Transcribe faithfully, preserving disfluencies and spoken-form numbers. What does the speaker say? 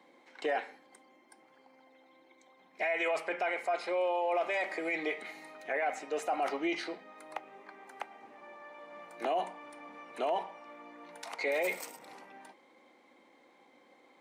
Che è? Eh, devo aspettare che faccio la tech, quindi... Ragazzi, dove sta Machu Picchu? No? No? Ok.